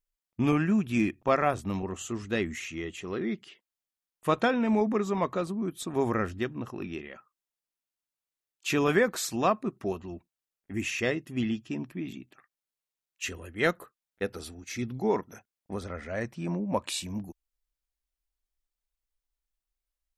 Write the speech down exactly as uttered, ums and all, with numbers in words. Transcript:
Но люди, по-разному рассуждающие о человеке, фатальным образом оказываются во враждебных лагерях. Человек слаб и подл, вещает великий инквизитор. Человек — это звучит гордо, возражает ему Максим Горький.